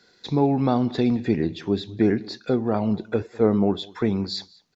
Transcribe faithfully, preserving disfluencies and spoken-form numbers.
A small mountain village was built around a thermal springs.